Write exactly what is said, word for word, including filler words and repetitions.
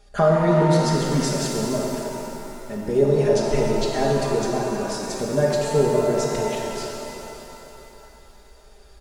Connery loses his recess for a month, and Bailey has a page added to his Latin lessons for the next four recitations.